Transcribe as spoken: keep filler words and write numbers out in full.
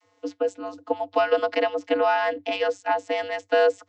pues, pues nos, como pueblo no queremos que lo hagan. Ellos hacen estas